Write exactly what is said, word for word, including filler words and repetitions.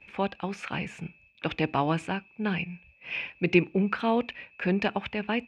sofort ausreißen. Doch der Bauer sagt nein. Mit dem Unkraut könnte auch der Weizen